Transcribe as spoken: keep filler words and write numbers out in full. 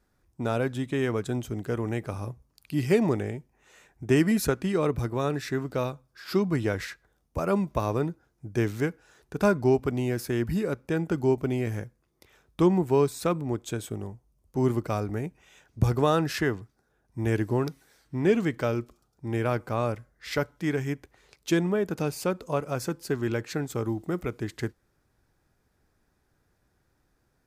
नारद जी के ये वचन सुनकर उन्हें कहा कि हे मुने, देवी सती और भगवान शिव का शुभ यश परम पावन, दिव्य तथा गोपनीय से भी अत्यंत गोपनीय है। तुम वो सब मुझसे सुनो। पूर्व काल में भगवान शिव निर्गुण, निर्विकल्प, निराकार, शक्ति रहित, चिन्मय तथा सत और असत से विलक्षण स्वरूप में प्रतिष्ठित